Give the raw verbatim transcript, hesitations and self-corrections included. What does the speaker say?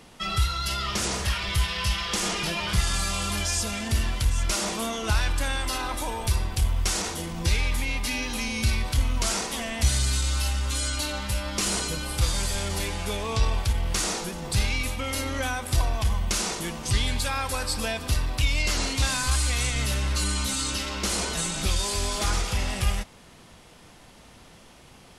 What's left in my hands, and though I can